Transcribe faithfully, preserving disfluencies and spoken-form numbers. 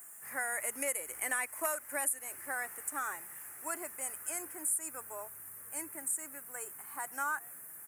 Kerr admitted, and I quote President Kerr at the time, would have been inconceivable, inconceivably had not